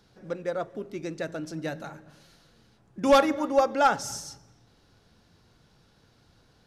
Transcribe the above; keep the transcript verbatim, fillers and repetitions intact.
bendera putih gencatan senjata. dua ribu dua belas